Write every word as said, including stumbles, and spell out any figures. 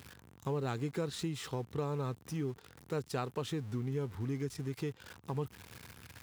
আমার আগেকার সেই সপ্রাণ আত্মীয় তার চারপাশের দুনিয়া ভুলে গেছে দেখে আমার